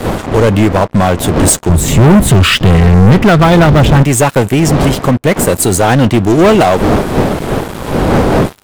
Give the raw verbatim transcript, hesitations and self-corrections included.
oder die überhaupt mal zur Diskussion zu stellen. Mittlerweile aber scheint die Sache wesentlich komplexer zu sein und die Beurlaubung